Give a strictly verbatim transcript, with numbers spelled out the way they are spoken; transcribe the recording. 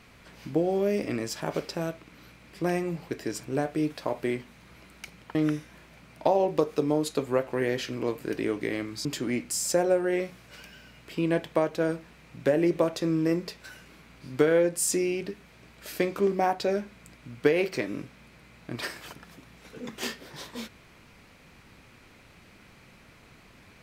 Boy in his habitat, playing with his lappy-toppy, all but the most of recreational video games, to eat celery, peanut butter, belly button lint, birdseed, finkel matter, bacon, and